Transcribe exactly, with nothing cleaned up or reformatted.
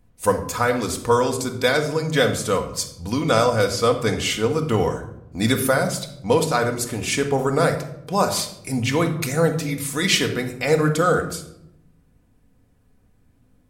From timeless pearls to dazzling gemstones, Blue Nile has something she'll adore. Need it fast? Most items can ship overnight. Plus, enjoy guaranteed free shipping and returns.